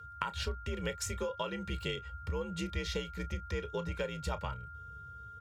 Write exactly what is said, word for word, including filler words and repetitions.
আটষট্টির Mexico অলিম্পিকে bronze জিতে সেই কৃতিত্বের অধিকারী জাপান।